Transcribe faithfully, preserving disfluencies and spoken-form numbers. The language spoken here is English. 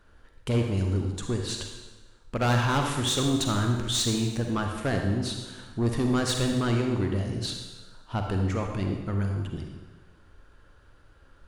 gave me a little twist, but I have for some time perceived that my friends, with whom I spent my younger days, have been dropping around me.